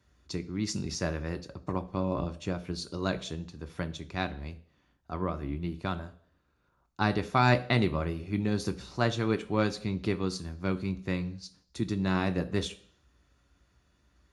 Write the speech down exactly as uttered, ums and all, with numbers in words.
Dick recently said of it, apropos of Joffre's election to the French Academy, a rather unique honor, "I defy anybody who knows the pleasure which words can give us in evoking things, to deny that this